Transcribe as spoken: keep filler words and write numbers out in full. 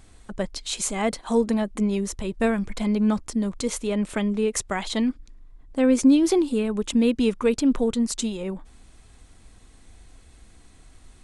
But, she said, holding out the newspaper and pretending not to notice the unfriendly expression, there is news in here which may be of great importance to you.